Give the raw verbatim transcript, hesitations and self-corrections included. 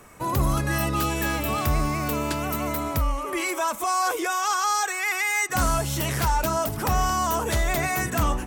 بودنی بی وفا یاری داشت خراب کاری دا